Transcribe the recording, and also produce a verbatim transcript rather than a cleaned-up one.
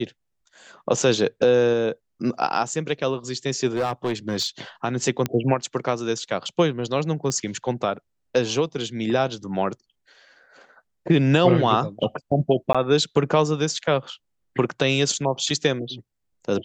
Ou seja, uh, há sempre aquela resistência de ah, pois, mas há não sei quantas mortes por causa desses carros. Pois, mas nós não conseguimos contar as outras milhares de mortes que não há ou que são poupadas por causa desses carros, porque têm esses novos sistemas. Estás a